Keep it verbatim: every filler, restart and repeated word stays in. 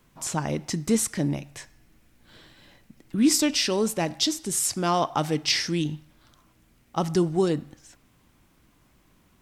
outside to disconnect. Research shows that just the smell of a tree, of the wood,